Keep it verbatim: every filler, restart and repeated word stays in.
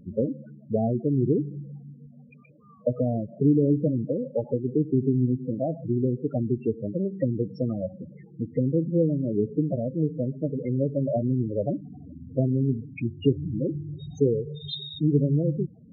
అంటే దానితో మీరు ఒక త్రీ లెవెల్స్ అని ఉంటే ఒక్కొక్కటి టూ టూ మినిట్స్ ఉంటే ఆ త్రీ లెవెల్స్ కంప్లీట్ చేసుకుంటే మీకు టెన్ రూపీస్ అని అవ్వచ్చు. మీకు టెన్ రూపీస్ ఏమైనా వచ్చిన తర్వాత మీ ఫ్రెండ్స్ అక్కడ ఇన్వైట్ అండ్ ఎర్నింగ్ ఉంది కదా, దాన్ని మీరు క్లిక్ చేస్తుంది. సో ఈ విధంగా అయితే